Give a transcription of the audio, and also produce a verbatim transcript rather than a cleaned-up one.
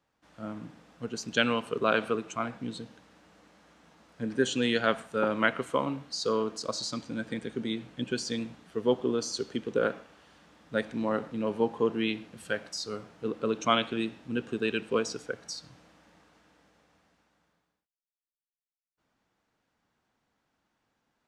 um, or just in general for live electronic music. And additionally, you have the microphone, so it's also something I think that could be interesting for vocalists or people that like the more, you know, vocodery effects or electronically manipulated voice effects.